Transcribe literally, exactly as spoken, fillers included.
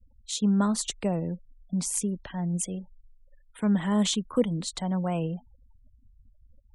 She must go and see Pansy. From her she couldn't turn away.